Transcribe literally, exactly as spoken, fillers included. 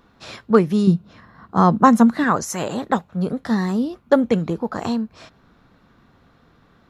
Bởi vì uh, ban giám khảo sẽ đọc những cái tâm tình đấy của các em.